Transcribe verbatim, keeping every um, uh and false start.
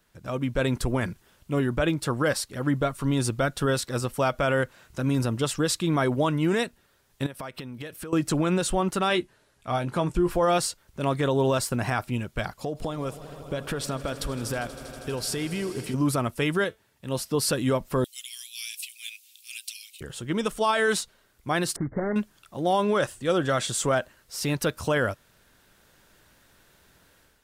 That would be betting to win. No, you're betting to risk. Every bet for me is a bet to risk as a flat better. That means I'm just risking my one unit. And if I can get Philly to win this one tonight uh, and come through for us, then I'll get a little less than a half unit back. Whole point with bet Tris, not bet to win, is that it'll save you if you lose on a favorite, and it'll still set you up for a good R O I if you win on a dog here. So give me the Flyers, minus two ten, along with the other Josh's Sweat, Santa Clara.